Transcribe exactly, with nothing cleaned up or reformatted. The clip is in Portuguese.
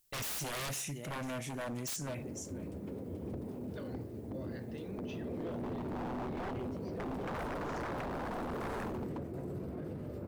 F F pra me ajudar nisso, velho. Então, ó, é, tem um tio meu amigo.